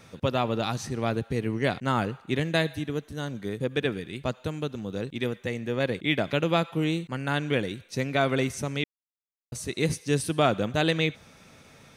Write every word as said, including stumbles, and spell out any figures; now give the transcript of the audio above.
முப்பதாவது ஆசீர்வாத பெருவிழா நாள் இரண்டாயிரத்தி இருபத்தி நான்கு பிப்ரவரி பத்தொன்பது முதல் இருபத்தி ஐந்து வரை. இடம் கடுவாக்குழி, மண்ணான்விளை, செங்காவிளை சமீப எஸ் ஜெசுபாதம் தலைமை